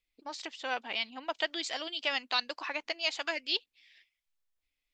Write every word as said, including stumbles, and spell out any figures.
مصر بسببها. يعني هم ابتدوا يسألوني كمان انتوا عندكم حاجات تانية شبه دي.